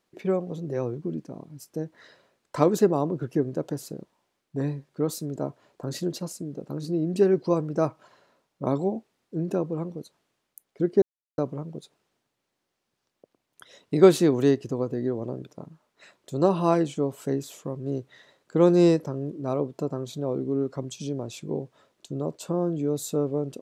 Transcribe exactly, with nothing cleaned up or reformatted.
필요한 것은 내 얼굴이다 했을 때 다윗의 마음은 그렇게 응답했어요. 네, 그렇습니다. 당신을 찾습니다. 당신의 임재를 구합니다. 라고 응답을 한 거죠. 그렇게 응답을 한 거죠. 이것이 우리의 기도가 되길 원합니다. Do not hide your face from me. 그러니 당, 나로부터 당신의 얼굴을 감추지 마시고 Do not turn your servant